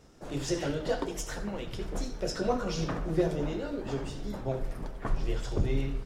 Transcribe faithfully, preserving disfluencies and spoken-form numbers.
Et vous êtes un auteur extrêmement éclectique, parce que moi, quand j'ai ouvert Vénénum, je me suis dit, bon, je vais retrouver